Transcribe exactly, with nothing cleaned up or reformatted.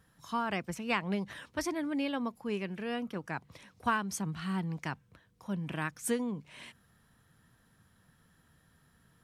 ข้ออะไรไปสักอย่างนึงเพราะฉะนั้นวันนี้เรามาคุยกันเรื่องเกี่ยวกับความสัมพันธ์กับคนรักซึ่ง